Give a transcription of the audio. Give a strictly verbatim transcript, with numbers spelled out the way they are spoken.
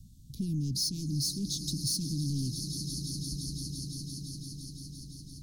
Pyramid Southern switched to the Southern League.